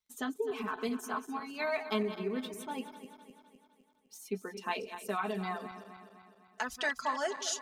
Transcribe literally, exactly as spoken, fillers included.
something happened sophomore year, and we were just like super tight. So I don't know. After college,